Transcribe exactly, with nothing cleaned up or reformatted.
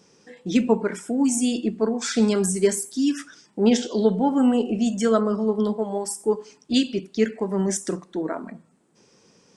гіпоперфузії і порушенням зв'язків між лобовими відділами головного мозку і підкірковими структурами.